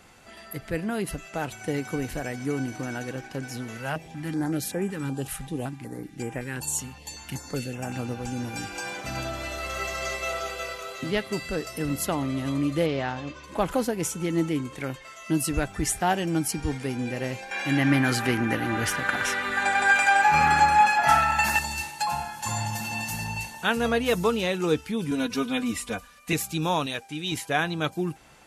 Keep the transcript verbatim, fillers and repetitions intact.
E per noi fa parte, come i faraglioni, come la Grotta Azzurra, della nostra vita, ma del futuro anche dei, dei ragazzi che poi verranno dopo di noi. Via Krupp è un sogno, è un'idea, qualcosa che si tiene dentro, non si può acquistare, non si può vendere e nemmeno svendere in questo caso. Anna Maria Boniello è più di una giornalista, testimone, attivista, anima culturale.